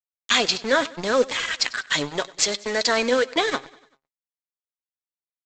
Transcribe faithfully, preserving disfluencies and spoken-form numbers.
I did not know that. I'm not certain that I know it now.